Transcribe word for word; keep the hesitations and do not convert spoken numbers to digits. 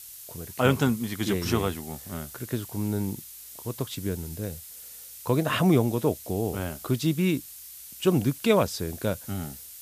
아 연탄 이제 그죠 예, 부셔가지고 예. 그렇게 해서 굽는 호떡집이었는데 거기는 아무 연고도 없고 예. 그 집이 좀 늦게 왔어요. 그러니까 음.